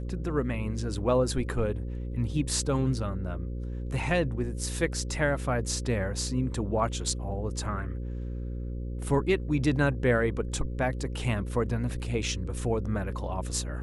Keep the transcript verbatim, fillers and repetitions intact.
collected the remains as well as we could and heaped stones on them. The head, with its fixed, terrified stare, seemed to watch us all the time. For it we did not bury but took back to camp for identification before the medical officer.